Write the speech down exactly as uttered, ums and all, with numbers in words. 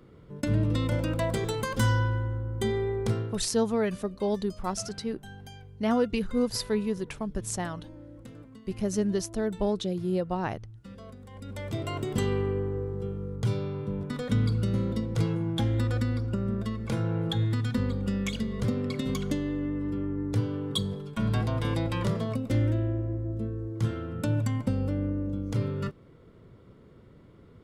For silver and for gold do prostitute, now it behooves for you the trumpet sound, because in this third Bolgia ye abide.